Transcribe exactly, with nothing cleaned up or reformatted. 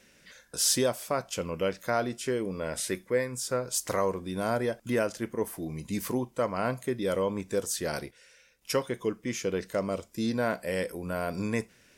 Si affacciano dal calice una sequenza straordinaria di altri profumi, di frutta ma anche di aromi terziari. Ciò che colpisce del Camartina è una nettare